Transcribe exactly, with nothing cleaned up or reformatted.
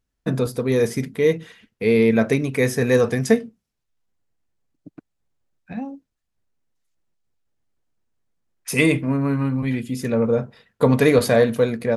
Entonces te voy a decir que eh, la técnica es el Edo Tensei. Ah, sí, muy, muy, muy, muy difícil, la verdad. Como te digo, o sea, él fue el creador